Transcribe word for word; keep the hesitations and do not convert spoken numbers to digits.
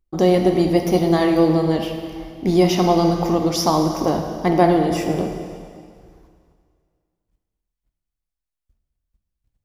Odaya da bir veteriner yollanır, bir yaşam alanı kurulur sağlıklı. Hani ben öyle düşündüm.